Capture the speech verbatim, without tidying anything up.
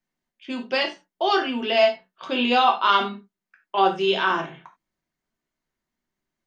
rhywbeth o rywle chwilio am oddi ar.